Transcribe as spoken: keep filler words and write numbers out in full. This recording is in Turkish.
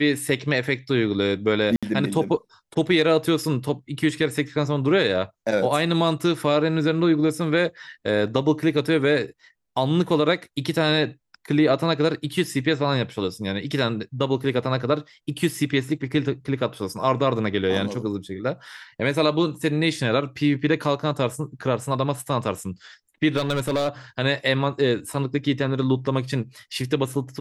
bir sekme efekti uyguluyor. Böyle bildim, hani bildim. topu topu yere atıyorsun. Top iki üç kere sektikten sonra duruyor ya. Evet. O aynı mantığı farenin üzerinde uyguluyorsun ve e, double click atıyor ve anlık olarak iki tane click atana kadar iki yüz F P S falan yapmış oluyorsun. Yani iki tane double click atana kadar iki yüz F P S'lik bir click, click atmış oluyorsun. Ardı ardına geliyor yani. Anladım. Çok hızlı bir şekilde. Ya mesela bu senin ne işine yarar? PvP'de kalkan atarsın, kırarsın, adama stun atarsın. Speedrun'da mesela hani eman, e, sandıktaki itemleri lootlamak için shift'e basılı